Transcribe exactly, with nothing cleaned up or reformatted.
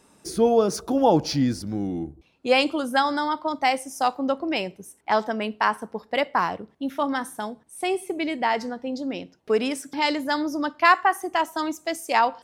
Pessoas com autismo. E a inclusão não acontece só com documentos, ela também passa por preparo, informação, sensibilidade no atendimento. Por isso, realizamos uma capacitação especial